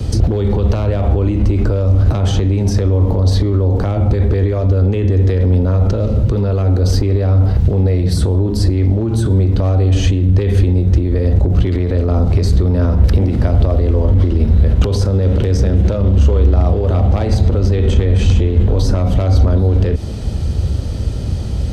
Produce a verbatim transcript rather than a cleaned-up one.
Boicotarea politică a ședințelor Consiliului Local pe perioadă nedeterminată până la găsirea unei soluții mulțumitoare și definitive cu privire la chestiunea indicatoarelor bilimpe. O să ne prezentăm joi la ora paisprezece și o să aflați mai multe